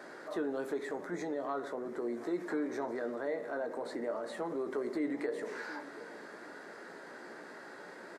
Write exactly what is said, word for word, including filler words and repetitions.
Sur une réflexion plus générale sur l'autorité que j'en viendrai à la considération de l'autorité éducation.